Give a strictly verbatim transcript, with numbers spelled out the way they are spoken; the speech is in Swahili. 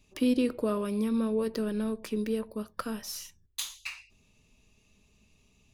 Pili, kwa wanyama wote wanaokimbia kwa kasi.